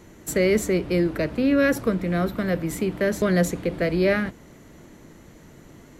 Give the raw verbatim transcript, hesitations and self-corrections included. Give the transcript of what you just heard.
Sedes educativas, continuamos con las visitas con la Secretaría